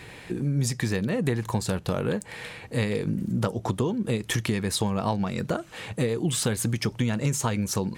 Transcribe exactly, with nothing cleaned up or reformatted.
müzik üzerine devlet konservatuarı e, da okudum. E, Türkiye ve sonra Almanya'da. E, uluslararası birçok dünyanın en saygın